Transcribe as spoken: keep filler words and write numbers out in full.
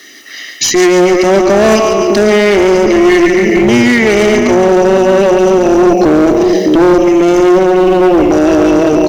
Siitä katterin miekauko, tunne olla